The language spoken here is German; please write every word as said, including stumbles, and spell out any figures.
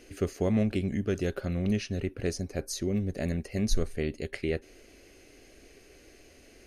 die Verformung gegenüber der kanonischen Repräsentation mit einem Tensorfeld erklärt.